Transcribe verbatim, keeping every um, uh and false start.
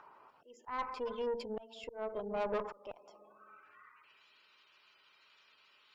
It's up to you to make sure they never forget.